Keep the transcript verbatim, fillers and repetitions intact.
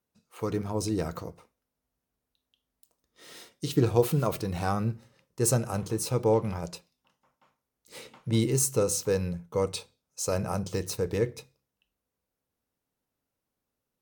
vor dem Hause Jakob. Ich will hoffen auf den Herrn, der sein Antlitz verborgen hat. Wie ist das, wenn Gott sein Antlitz verbirgt?